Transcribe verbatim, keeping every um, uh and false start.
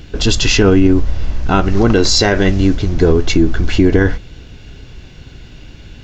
Just to show you, um, in Windows seven you can go to Computer,